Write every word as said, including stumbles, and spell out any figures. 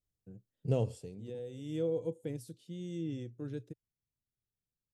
Não, sem E dúvida. aí eu, eu penso que pro G T A